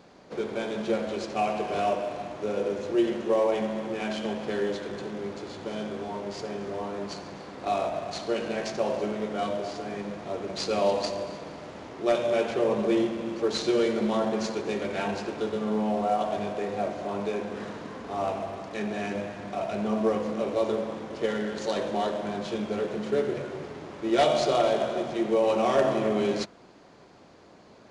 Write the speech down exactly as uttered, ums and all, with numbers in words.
That Ben and Jeff just talked about, the, the three growing national carriers continuing to spend along the same lines. Uh, Sprint, Nextel doing about the same uh, themselves. Let Metro and Leap pursuing the markets that they've announced that they're going to roll out and that they have funded. Um, and then uh, a number of, of other carriers, like Mark mentioned, that are contributing. The upside, if you will, in our view is